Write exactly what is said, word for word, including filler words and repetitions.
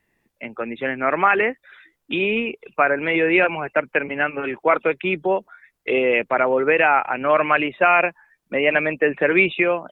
en condiciones normales, y para el mediodía vamos a estar terminando el cuarto equipo eh, para volver a, a normalizar medianamente el servicio